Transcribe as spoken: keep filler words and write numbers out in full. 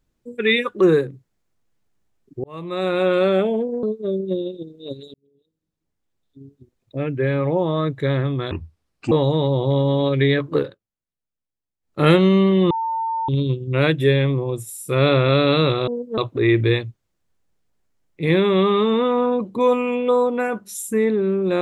طريق وما أدراك ما الطارق النجم الثاقب إن كل نفس